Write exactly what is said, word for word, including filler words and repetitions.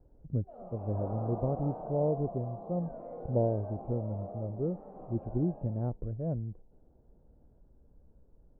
When the heavenly bodies fall within some small determined number which we can apprehend.